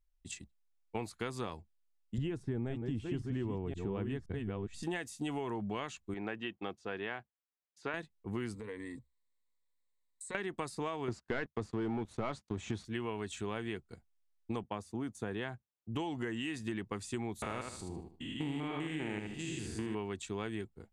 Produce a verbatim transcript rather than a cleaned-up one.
Он сказал: «Если найти счастливого человека, снять с него рубашку и надеть на царя, царь выздоровеет». Царь и послал искать по своему царству счастливого человека. Но послы царя долго ездили по всему царству и не нашли счастливого человека.